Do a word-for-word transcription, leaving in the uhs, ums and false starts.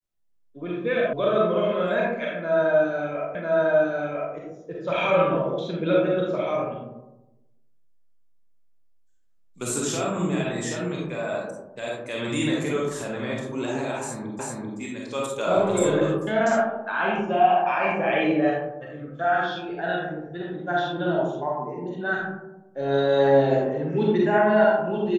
وبالفعل مجرد ما رحنا هناك احنا احنا اتس- اتسحرنا، اقسم بالله بجد اتسحرنا. بس شرم يعني شرم ك... ك... كمدينه كده وكخدمات وكل حاجه احسن بكتير انك تقعد ك- شرم كفندق. كمدينه عايزه عايزه عيله، ما تنفعش. انا بالنسبه لي ما تنفعش تكون انا واصحابي، لان احنا آه المود بتاعنا مود